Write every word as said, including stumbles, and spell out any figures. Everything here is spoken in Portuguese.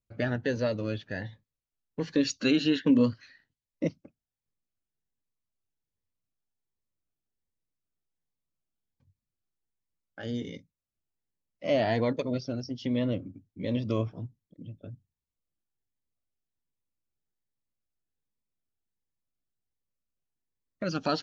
Perna pesada hoje, cara. Pô, fiquei uns três dias com dor. Aí, é, aí agora tô começando a sentir menos, menos dor, pô. Cara, eu só faço